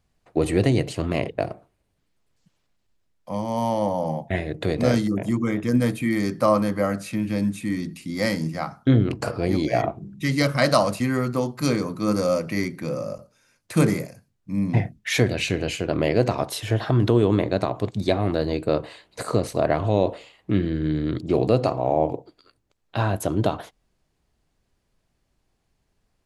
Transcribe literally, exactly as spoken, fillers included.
我觉得也挺美的。哦，哎，对那的，对，有机会真的去到那边儿亲身去体验一下，嗯，可因为以啊。这些海岛其实都各有各的这个特点。嗯，哎，是的，是的，是的，每个岛其实他们都有每个岛不一样的那个特色。然后，嗯，有的岛啊，怎么讲？